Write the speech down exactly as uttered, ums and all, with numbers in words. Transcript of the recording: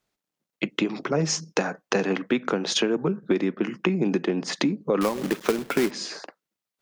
It implies that there will be considerable variability in the density along different rays.